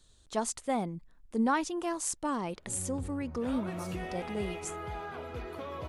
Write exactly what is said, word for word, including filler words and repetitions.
Just then, the nightingale spied a silvery gleam among the dead leaves.